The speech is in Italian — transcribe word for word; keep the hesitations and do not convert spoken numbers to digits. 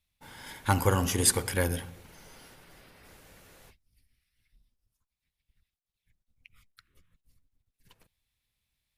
Ancora non ci riesco a credere.